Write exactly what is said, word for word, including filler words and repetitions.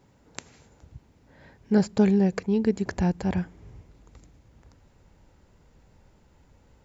настольная книга диктатора